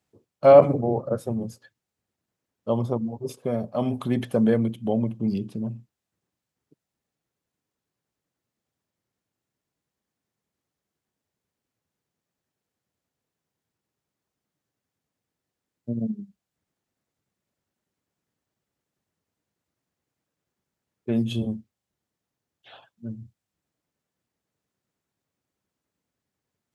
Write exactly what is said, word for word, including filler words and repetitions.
Amo essa música. Amo essa música. Amo o clipe também, é muito bom, muito bonito, né? Hum, Entendi. Hum.